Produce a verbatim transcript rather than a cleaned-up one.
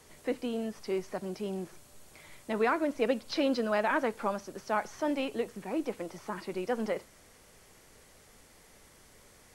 fifteens to seventeens. Now we are going to see a big change in the weather, as I promised at the start. Sunday looks very different to Saturday, doesn't it?